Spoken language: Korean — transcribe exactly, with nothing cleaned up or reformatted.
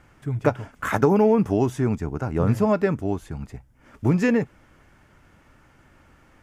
그러니까 가둬놓은 보호수용제보다 연성화된 보호수용제. 문제는